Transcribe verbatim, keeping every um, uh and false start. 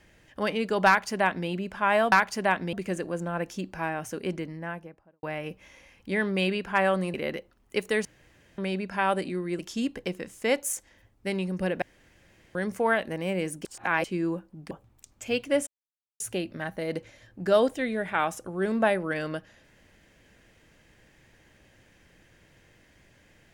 I want you to go back to that maybe pile, back to that maybe, because it was not a keep pile, so it did not get put away. Your maybe pile needed. If there's a maybe pile that you really keep, if it fits, then you can put it back. Room for it, then it is time to go. Take this escape method, go through your house room by room,